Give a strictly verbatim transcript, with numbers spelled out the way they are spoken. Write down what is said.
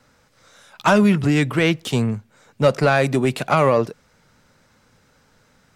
I will be a great king, not like the weak Harold.